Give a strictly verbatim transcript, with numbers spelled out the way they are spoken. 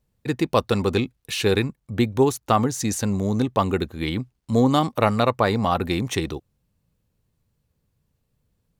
രണ്ടായിരത്തി പത്തൊമ്പതിൽ, Sherin big boss Tamil season മൂന്നിൽ പങ്കെടുക്കുകയും മൂന്നാം റണ്ണർ അപ്പ് ആയി മാറുകയും ചെയ്തു.